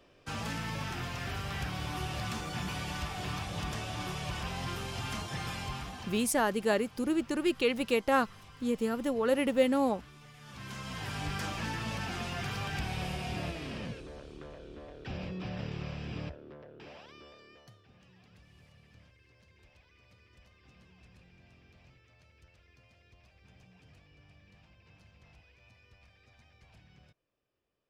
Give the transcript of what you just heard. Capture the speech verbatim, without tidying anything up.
Visa அதிகாரி துருவி துருவி கேள்வி கேட்டா எதையாவது உளறிடுவேனோ?